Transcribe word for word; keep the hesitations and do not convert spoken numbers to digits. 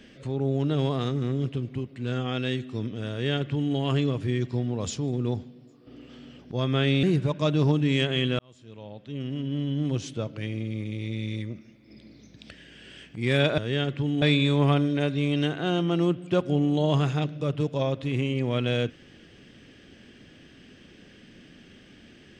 تكفرون وأنتم تتلى عليكم آيات الله وفيكم رسوله ومن فقد هدي إلى صراط مستقيم. يا آيات الله أيها الذين آمنوا اتقوا الله حق تقاته ولا